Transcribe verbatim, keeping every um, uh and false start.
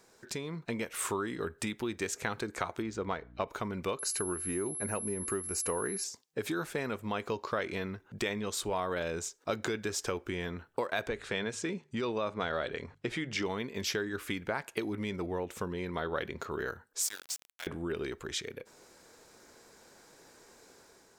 team and get free or deeply discounted copies of my upcoming books to review and help me improve the stories? If you're a fan of Michael Crichton, Daniel Suarez, A Good Dystopian, or epic fantasy, you'll love my writing. If you join and share your feedback, it would mean the world for me in my writing career. Seriously, I'd really appreciate it.